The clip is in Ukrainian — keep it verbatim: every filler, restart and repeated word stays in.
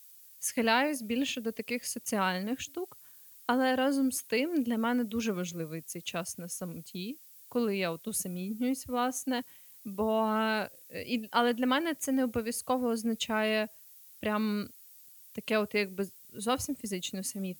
Схиляюсь більше до таких соціальних штук, але разом з тим для мене дуже важливий цей час на самоті, коли я от усамітнююсь, власне. Бо, е, і, але для мене це не обов'язково означає прям таке, от якби з- зовсім фізичне